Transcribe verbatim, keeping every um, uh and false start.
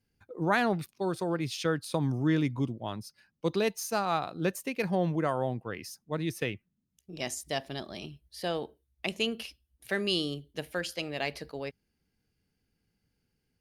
Ryan, of course, already shared some really good ones, but let's uh, let's take it home with our own grace. What do you say? Yes, definitely. So I think for me, the first thing that I took away